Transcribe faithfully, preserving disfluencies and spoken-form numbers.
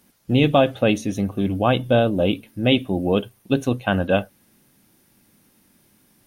Nearby places include White Bear Lake, Maplewood, Little Canada.